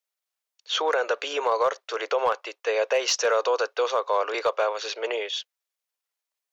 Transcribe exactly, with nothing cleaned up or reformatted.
Suurenda piima, kartuli, tomatite ja täisteratoodete osakaalu igapäevases menüüs.